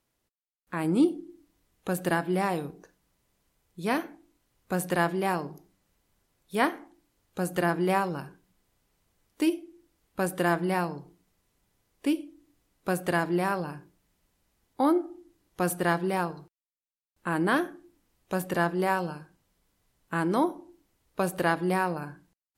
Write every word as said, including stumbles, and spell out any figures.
Они поздравляют. Я поздравлял. Я поздравляла. Ты поздравлял. Ты поздравляла. Он поздравлял. Она поздравляла. Оно поздравляло.